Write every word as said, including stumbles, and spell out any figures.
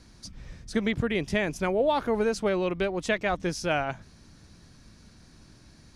It's going to be pretty intense. Now we'll walk over this way a little bit. We'll check out this uh,